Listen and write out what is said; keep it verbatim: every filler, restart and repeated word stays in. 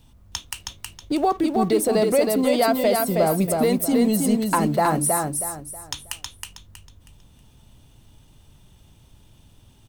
Igbo people dey celebrate New Yam Festival with plenty music and dance.